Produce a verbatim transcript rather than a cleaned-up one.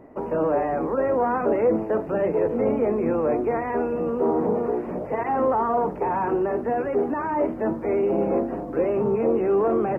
To everyone, it's a pleasure seeing you again. Hello, Canada, it's nice to be bringing you a message.